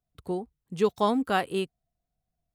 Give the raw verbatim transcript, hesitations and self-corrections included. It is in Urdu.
کو جو قوم کا ایک